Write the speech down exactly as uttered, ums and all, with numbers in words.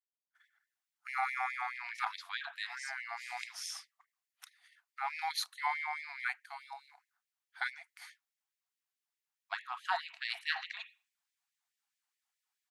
Mm, vamos fuertes. Vamos con Michael Haneke. Michael Haneke, ¿me diste Haneke?